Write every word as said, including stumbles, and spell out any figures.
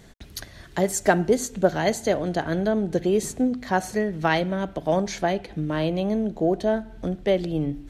Als Gambist bereiste er unter anderem Dresden, Kassel, Weimar, Braunschweig, Meiningen, Gotha und Berlin.